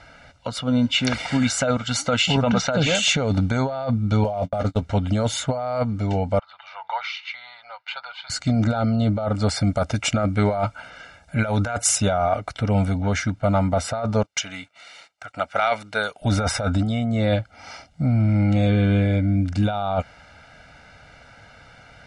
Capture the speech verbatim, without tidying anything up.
odsłonięcie kuli z całej uroczystości w ambasadzie? Uroczystość się odbyła, była bardzo podniosła, było bardzo dużo gości. No przede wszystkim dla mnie bardzo sympatyczna była laudacja, którą wygłosił pan ambasador, czyli tak naprawdę uzasadnienie yy, dla